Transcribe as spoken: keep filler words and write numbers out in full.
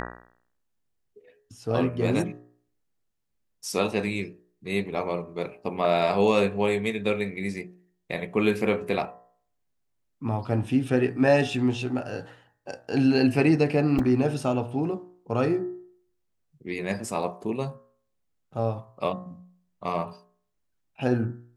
السؤال الجميل. أربعة. السؤال غريب، ليه بيلعبوا أول امبارح؟ طب ما هو هو يومين الدوري الإنجليزي، يعني كل الفرق بتلعب. ما هو كان في فريق ماشي، مش ما... ال- الفريق ده كان بينافس على بطولة قريب. بينافس على بطولة. اه. اه. اه. حلو.